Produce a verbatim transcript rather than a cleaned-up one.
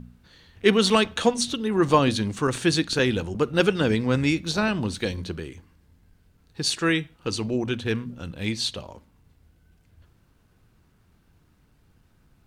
It was like constantly revising for a physics A-level, but never knowing when the exam was going to be. History has awarded him an A star.